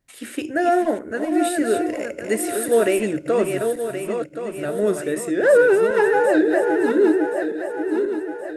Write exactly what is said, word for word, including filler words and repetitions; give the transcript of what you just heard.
Que fi... Não, não é nem do estilo, é desse floreio todo, todo na música, esse.